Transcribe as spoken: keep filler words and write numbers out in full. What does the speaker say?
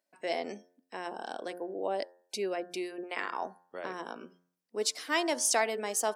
happen. Uh, like, what do I do now? Right. Um, which kind of started my self